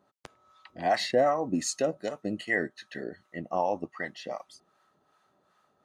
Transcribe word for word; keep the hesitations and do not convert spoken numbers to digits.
I shall be stuck up in caricature in all the print shops.